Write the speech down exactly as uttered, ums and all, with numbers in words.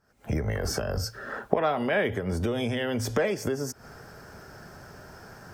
Ymir says. What are Americans doing here in space? This is